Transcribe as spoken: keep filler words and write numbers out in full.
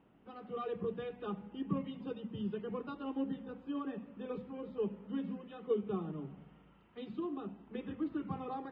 naturale protetta in provincia di Pisa, che ha portato alla mobilitazione dello scorso due giugno a Coltano. E insomma, mentre questo è il panorama